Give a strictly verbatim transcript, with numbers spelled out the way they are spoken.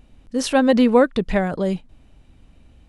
This remedy worked apparently.